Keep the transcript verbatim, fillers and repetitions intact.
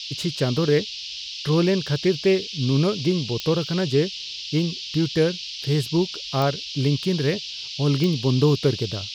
ᱠᱤᱪᱷᱤ ᱪᱟᱸᱫᱚ ᱨᱮ ᱴᱨᱳᱞ ᱮᱱ ᱠᱷᱟᱹᱛᱤᱨᱛᱮ ᱱᱩᱱᱟᱹᱜ ᱜᱤᱧ ᱵᱚᱛᱚᱨ ᱟᱠᱟᱱᱟ ᱡᱮ ᱤᱧ ᱴᱩᱭᱴᱟᱨ, ᱯᱷᱮᱥᱵᱩᱠ ᱟᱨ ᱞᱤᱝᱠᱤᱱ ᱨᱮ ᱚᱞᱜᱤᱧ ᱵᱚᱱᱫᱚ ᱩᱛᱟᱹᱨ ᱠᱮᱫᱟ ᱾